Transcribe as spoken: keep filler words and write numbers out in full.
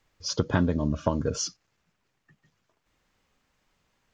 depending on the fungus.